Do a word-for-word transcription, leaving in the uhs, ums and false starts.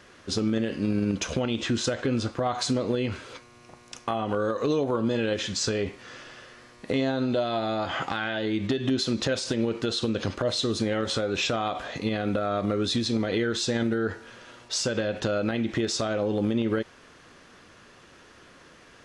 It's a minute and twenty-two seconds approximately, um, or a little over a minute I should say. And uh, I did do some testing with this when the compressor was on the other side of the shop, and um, I was using my air sander set at uh, ninety P S I on a little mini rig.